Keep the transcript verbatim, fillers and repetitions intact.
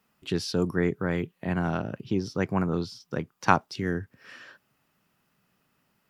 just so great, right? And uh, he's like one of those like top tier